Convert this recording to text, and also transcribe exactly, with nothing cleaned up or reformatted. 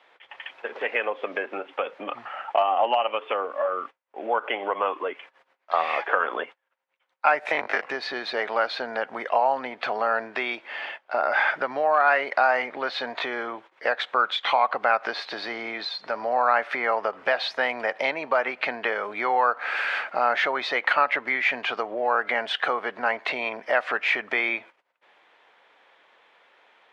to, to handle some business, but uh, a lot of us are, are working remotely uh, currently. I think that this is a lesson that we all need to learn. The uh, the more I, I listen to experts talk about this disease, the more I feel the best thing that anybody can do, your, uh, shall we say, contribution to the war against COVID nineteen effort should be